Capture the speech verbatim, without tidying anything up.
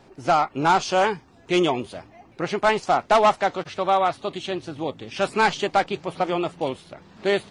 za nasze pieniądze. Proszę Państwa, ta ławka kosztowała sto tysięcy złotych. szesnaście takich postawiono w Polsce. To jest